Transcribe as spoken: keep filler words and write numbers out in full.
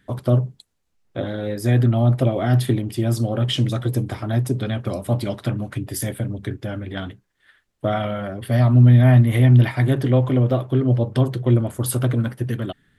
اكتر. آه، زائد ان هو انت لو قاعد في الامتياز ما وراكش مذاكره امتحانات، الدنيا بتبقى فاضيه اكتر، ممكن تسافر ممكن تعمل يعني. ف... فهي عموما يعني هي من الحاجات اللي هو كل ما ده كل ما بدرت كل ما فرصتك انك تتقبل.